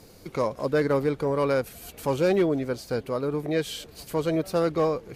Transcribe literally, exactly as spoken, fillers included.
Tylko odegrał wielką rolę w tworzeniu uniwersytetu, ale również w stworzeniu całego